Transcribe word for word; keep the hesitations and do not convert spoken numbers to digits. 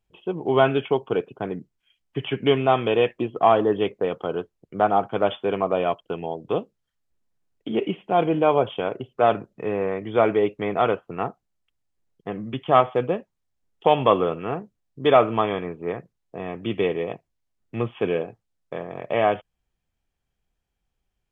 Bu bence çok pratik. Hani küçüklüğümden beri hep biz ailecek de yaparız. Ben arkadaşlarıma da yaptığım oldu. Ya ister bir lavaşa, ister e, güzel bir ekmeğin arasına e, bir kasede ton balığını, biraz mayonezi, e, biberi, mısırı, e, eğer